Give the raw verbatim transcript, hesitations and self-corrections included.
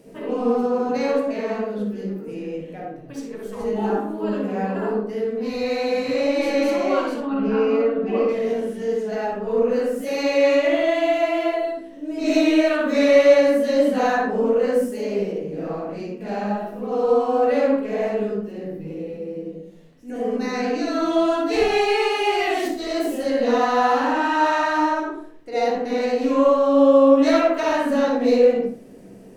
Oreos que a los veces canta. Pues sí que son la fuera de mil veces aborrecer, mil veces aborrecer, ó rica flor, eu quero te ver no meio deste serão, tratei o meu casamento.